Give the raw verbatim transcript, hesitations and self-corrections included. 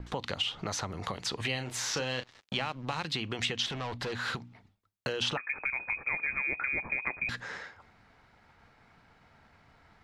spotkasz na samym końcu. Więc ja bardziej bym się trzymał tych szlak